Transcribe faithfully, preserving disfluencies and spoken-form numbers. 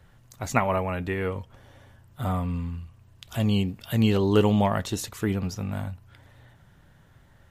That's not what I want to do. Um, I need I need a little more artistic freedoms than that.